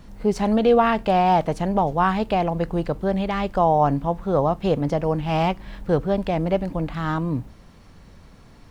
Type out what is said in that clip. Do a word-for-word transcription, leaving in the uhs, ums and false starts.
คือฉันไม่ได้ว่าแกแต่ฉันบอกว่าให้แกลองไปคุยกับเพื่อนให้ได้ก่อนเพราะเผื่อว่าเพจมันจะโดนแฮกเผื่อเพื่อนแกไม่ได้เป็นคนทำ